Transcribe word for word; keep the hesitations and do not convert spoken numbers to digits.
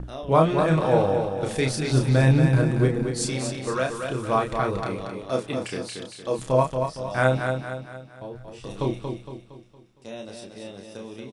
One and all, the faces of men and women seem bereft of vitality, of interest, of thought, and hope.